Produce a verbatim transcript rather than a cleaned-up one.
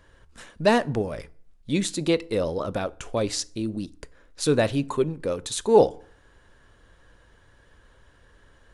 That boy used to get ill about twice a week so that he couldn't go to school.